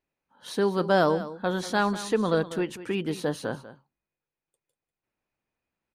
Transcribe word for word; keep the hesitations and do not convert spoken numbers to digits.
Silver Bell has a sound similar to its predecessor.